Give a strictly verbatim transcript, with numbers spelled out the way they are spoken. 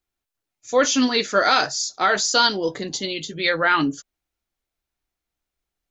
Fortunately for us, our sun will continue to be around.